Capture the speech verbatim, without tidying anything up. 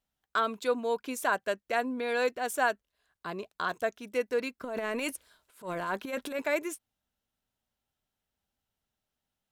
आमच्यो मोखी सातत्यान मेळयत आसात आनी आतां कितें तरी खऱ्यांनीच फळाक येतलें काय दिसता.